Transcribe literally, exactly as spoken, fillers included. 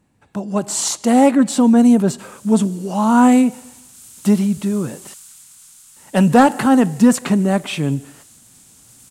But what staggered so many of us was, why did he do it? And that kind of disconnection